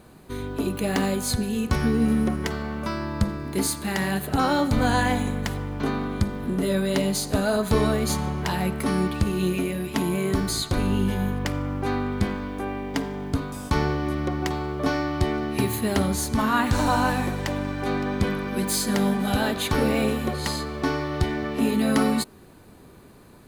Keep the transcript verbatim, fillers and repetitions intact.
He guides me through this path of life. There is a voice, I could hear him speak. He fills my heart with so much grace. He knows